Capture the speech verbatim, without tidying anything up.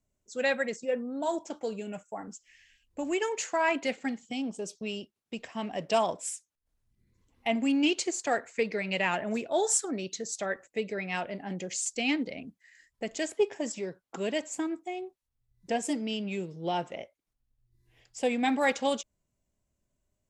whatever it is. You had multiple uniforms, but we don't try different things as we become adults. And we need to start figuring it out. And we also need to start figuring out and understanding that just because you're good at something doesn't mean you love it. So you remember I told you